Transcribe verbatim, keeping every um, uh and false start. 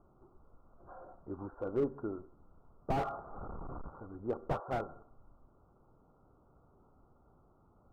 Et vous savez que Pâques, ça veut dire passage.